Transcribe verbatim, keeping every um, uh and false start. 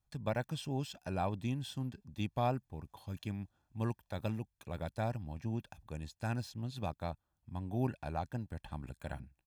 تہٕ برعکس اوس علاؤالدین سُنٛد دیپال پورٕک حٲکم ملک تغلق لگاتار موجودٕ افغانستانس منٛز واقع منگول علاقن پٮ۪ٹھ حملہٕ کران۔